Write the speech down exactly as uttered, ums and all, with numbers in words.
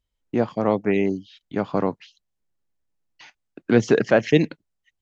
يا خرابي، يا خرابي. بس في ألفين